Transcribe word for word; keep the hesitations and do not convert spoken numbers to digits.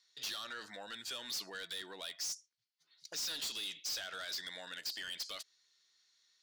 genre of Mormon films where they were like essentially satirizing the Mormon experience, but